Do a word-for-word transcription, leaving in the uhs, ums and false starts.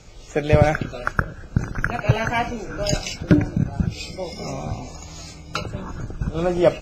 เสร็จเร็วนะแล้วราคาถูกด้วยแล้วเราเหยียบ